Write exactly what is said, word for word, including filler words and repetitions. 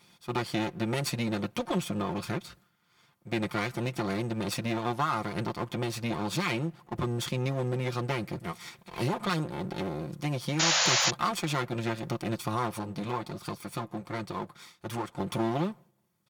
Zodat je de mensen die je naar de toekomst toe nodig hebt, binnenkrijgt en niet alleen de mensen die er al waren. En dat ook de mensen die er al zijn op een misschien nieuwe manier gaan denken. Ja. Een heel klein uh, dingetje hierop. Kijk, van oudsher zou je kunnen zeggen dat in het verhaal van Deloitte, en dat geldt voor veel concurrenten ook, het woord controle